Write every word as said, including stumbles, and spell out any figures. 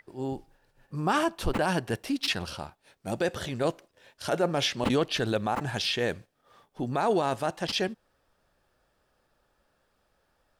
הוא מה התודעה הדתית שלך? מהרבה בחינות, אחד המשמעויות של למען השם, הוא מהו אהבת השם?